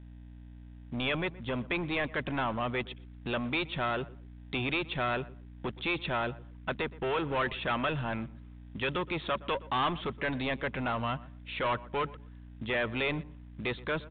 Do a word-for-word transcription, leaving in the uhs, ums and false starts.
ਨਿਯਮਿਤ ਜੰਪਿੰਗ ਦੀਆਂ ਘਟਨਾਵਾਂ ਵਿੱਚ ਲੰਬੀ ਛਾਲ, ਤੀਹਰੀ ਛਾਲ, ਉੱਚੀ ਛਾਲ ਅਤੇ ਪੋਲ ਵਾਲਟ ਸ਼ਾਮਲ ਹਨ, ਜਦੋਂ ਕਿ ਸਭ ਤੋਂ ਆਮ ਸੁੱਟਣ ਦੀਆਂ ਘਟਨਾਵਾਂ ਸ਼ਾਟ ਪੁੱਟ, ਜੈਵਲਿਨ, ਡਿਸਕਸ